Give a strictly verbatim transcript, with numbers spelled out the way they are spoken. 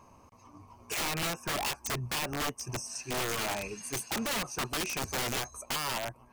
Camera fell after badly to the spheroids, is under observation for the next hour.